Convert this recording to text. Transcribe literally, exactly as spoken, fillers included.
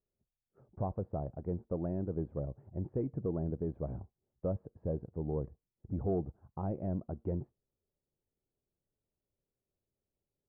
Prophesy against the land of Israel, and say to the land of Israel, Thus says the Lord, Behold, I am against